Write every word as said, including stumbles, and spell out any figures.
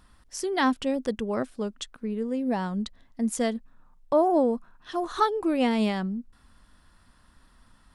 Soon after, the dwarf looked greedily round and said, "Oh, how hungry I am!"